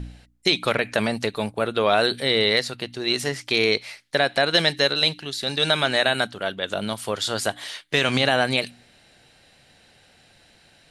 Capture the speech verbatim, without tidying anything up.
Sí, correctamente, concuerdo al eh, eso que tú dices, que tratar de meter la inclusión de una manera natural, ¿verdad? No forzosa. Pero mira, Daniel,